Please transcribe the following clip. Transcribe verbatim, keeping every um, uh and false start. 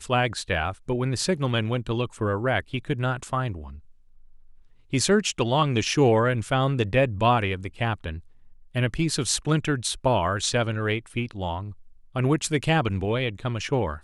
flagstaff, but when the signalman went to look for a wreck, he could not find one. He searched along the shore and found the dead body of the captain and a piece of splintered spar seven or eight feet long, on which the cabin boy had come ashore.